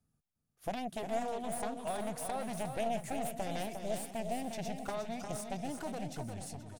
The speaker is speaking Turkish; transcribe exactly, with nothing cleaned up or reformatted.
Frink'e üye olursan aylık sadece bin iki yüz T L istediğin çeşit kahveyi istediğin kadar içebilirsin.